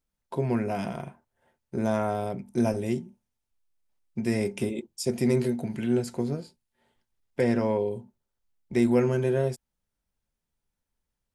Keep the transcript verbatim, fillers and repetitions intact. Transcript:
como la, la, la ley de que se tienen que cumplir las cosas, pero de igual manera, es-